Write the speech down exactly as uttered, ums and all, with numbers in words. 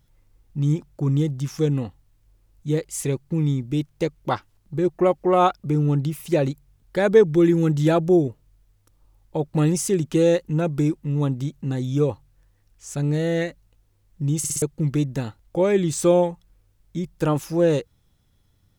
ni koni difeno ye srɛku ni be tekpa be klua-klua be wɔndi fiali kɛ be boli wɔndi yabo ɔkpani seli kɛ na be wɔndi na yɔ sangɛ ni srɛku be dan kɔ́ elisɔ i transfer